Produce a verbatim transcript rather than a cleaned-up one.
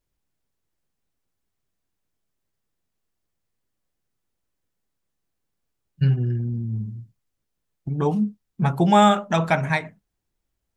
Ừm, cũng đúng mà cũng ờ, đâu cần hay